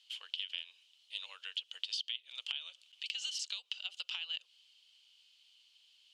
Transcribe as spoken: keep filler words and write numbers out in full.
were given in order to participate in the pilot? Because the scope of the pilot